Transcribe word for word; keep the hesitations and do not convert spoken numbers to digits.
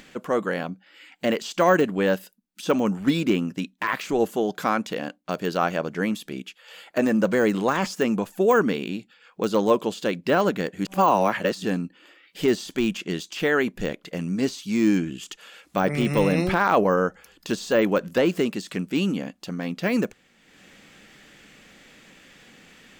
the program, and it started with someone reading the actual full content of his I Have a Dream speech. And then the very last thing before me was a local state delegate who's Paul, and his speech is cherry-picked and misused by people mm-hmm. in power to say what they think is convenient to maintain the